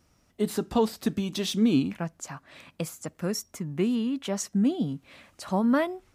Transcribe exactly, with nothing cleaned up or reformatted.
It's supposed to be just me. 그렇죠. It's supposed to be just me. 저만